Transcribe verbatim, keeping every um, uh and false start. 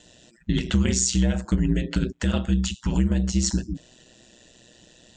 Les touristes s'y lavent comme une méthode thérapeutique pour rhumatisme.